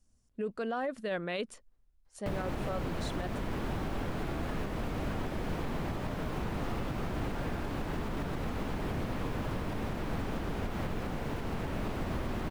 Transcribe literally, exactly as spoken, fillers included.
Look alive there, mate, sang out Father De Smet.